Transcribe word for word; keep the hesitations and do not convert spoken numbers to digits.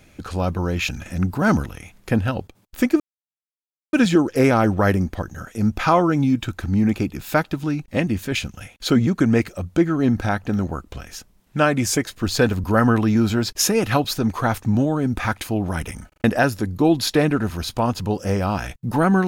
collaboration, and Grammarly can help. Think of it as your A I writing partner, empowering you to communicate effectively and efficiently so you can make a bigger impact in the workplace. ninety-six percent of Grammarly users say it helps them craft more impactful writing. And as the gold standard of responsible A I, Grammarly